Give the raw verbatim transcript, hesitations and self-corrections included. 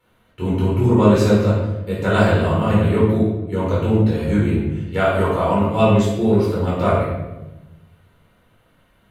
Tuntuu turvalliselta, että lähellä on aina joku, jonka tuntee hyvin ja joka on valmis puolustamaan Taria.